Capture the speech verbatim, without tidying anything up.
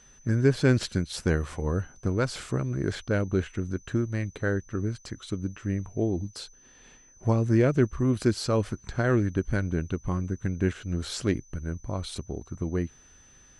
In this instance, therefore, the less firmly established of the two main characteristics of the dream holds, while the other proves itself entirely dependent upon the condition of sleep and impossible to the wake.